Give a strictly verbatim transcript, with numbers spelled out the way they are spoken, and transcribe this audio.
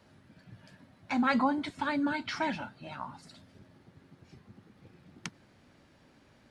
"Am I going to find my treasure?" he asked.